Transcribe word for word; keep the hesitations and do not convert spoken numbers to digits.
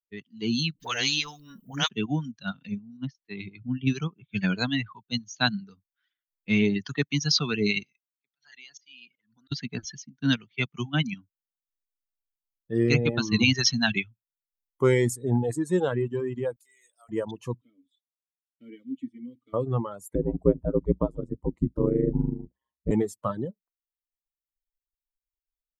Eh, leí por ahí un una pregunta en un, este, en un libro que la verdad me dejó pensando. Eh, ¿tú qué piensas sobre qué pasaría si el mundo se quedase sin tecnología por un año? ¿Qué crees que pasaría en Em, ese escenario? pues en ese escenario yo diría que habría mucho caos, habría muchísimo caos, nomás ten en cuenta lo que pasó hace poquito en, en España.